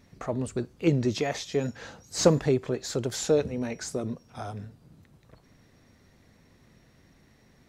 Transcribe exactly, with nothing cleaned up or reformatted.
problems with indigestion. Some people, it sort of certainly makes them um,